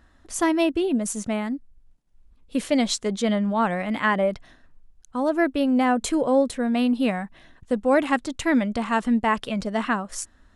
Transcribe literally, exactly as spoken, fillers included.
"Perhaps I may be, Missus Mann." He finished the gin and water and added, "Oliver being now too old to remain here, the board have determined to have him back into the house.